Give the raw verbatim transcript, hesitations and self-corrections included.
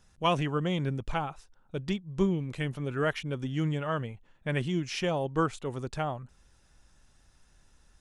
While he remained in the path, a deep boom came from the direction of the Union army, and a huge shell burst over the town.